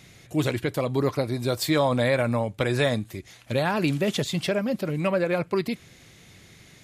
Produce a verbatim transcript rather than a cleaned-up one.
Scusa, rispetto alla burocratizzazione erano presenti, reali invece sinceramente in nome del realpolitik